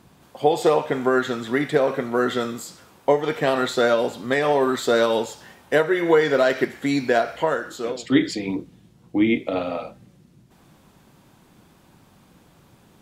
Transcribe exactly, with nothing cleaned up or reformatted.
wholesale conversions, retail conversions, over-the-counter sales, mail order sales, every way that I could feed that part. So street scene, we uh